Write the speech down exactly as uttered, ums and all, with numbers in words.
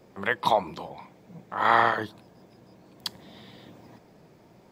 没得扛到，哎。